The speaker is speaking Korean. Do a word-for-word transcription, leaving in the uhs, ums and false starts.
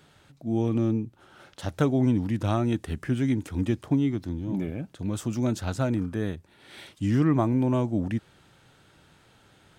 의원은 자타공인 우리 당의 대표적인 경제통이거든요. 네. 정말 소중한 자산인데 이유를 막론하고 우리